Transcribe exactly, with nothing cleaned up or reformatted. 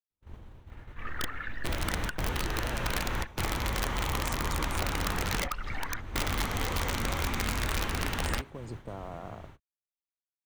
السيكونس بتاع